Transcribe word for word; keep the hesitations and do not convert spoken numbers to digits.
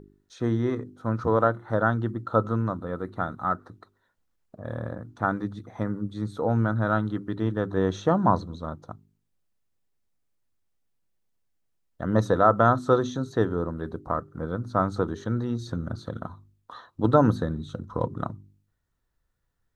şeyi sonuç olarak herhangi bir kadınla da ya da kendi artık e, kendi ci- hem cinsi olmayan herhangi biriyle de yaşayamaz mı zaten? Ya mesela ben sarışın seviyorum dedi partnerin. Sen sarışın değilsin mesela. Bu da mı senin için problem?